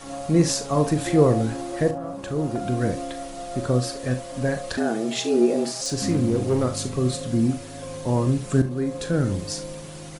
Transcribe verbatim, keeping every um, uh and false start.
Miss Altifiorla had not told it direct, because at that time she and Cecilia were not supposed to be on friendly terms.